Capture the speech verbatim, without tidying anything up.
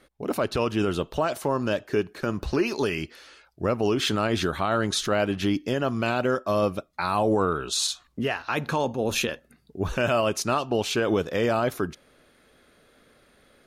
What if I told you there's a platform that could completely revolutionize your hiring strategy in a matter of hours? Yeah, I'd call it bullshit. Well, it's not bullshit with A I for